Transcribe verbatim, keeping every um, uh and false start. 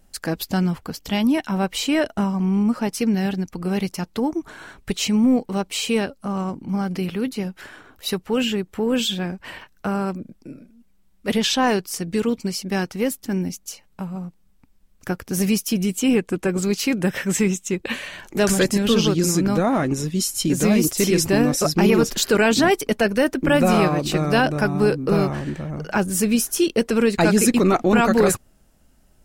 обстановка в стране, а вообще мы хотим, наверное, поговорить о том, почему вообще молодые люди все позже и позже решаются, берут на себя ответственность как-то завести детей, это так звучит, да, как завести домашнего Кстати, тоже животного, язык, но... да, завести, завести, да, интересно да? у нас изменилось. А я вот что, рожать, и тогда это про да, девочек, да, да, да как бы, да, да. а завести, это вроде а как язык, и он, он про обоих.